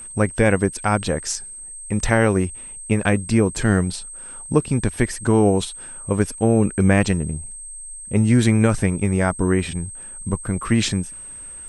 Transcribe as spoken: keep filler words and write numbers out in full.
like that of its objects, entirely in ideal terms, looking to fix goals of its own imagining, and using nothing in the operation but concretions